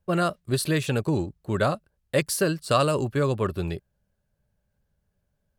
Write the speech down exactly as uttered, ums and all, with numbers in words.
ఉత్పన విశ్లేషణకు కూడా ఎక్సెల్ చాలా ఉపయోగపడుతుంది.